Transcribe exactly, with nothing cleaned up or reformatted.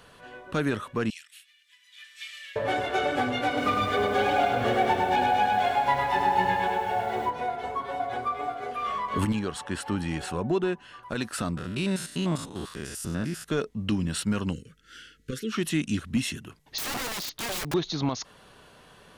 поверх барьеров. В нью-йоркской студии «Свободы» Александр Гейнс и московская сценаристка Дуня Смирнова. Послушайте их беседу. Сегодня у нас тоже гость из Москвы.